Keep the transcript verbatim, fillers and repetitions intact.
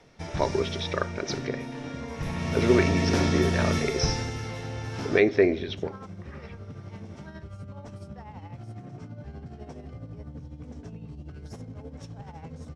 published a start. That's okay. That's really easy to do nowadays. The main thing is just work.